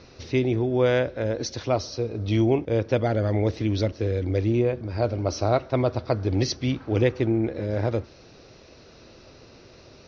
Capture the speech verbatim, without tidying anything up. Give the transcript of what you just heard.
الثاني هو استخلاص الديون تابعنا مع ممثلي وزارة المالية هذا المسار، تم تقدم نسبي ولكن هذا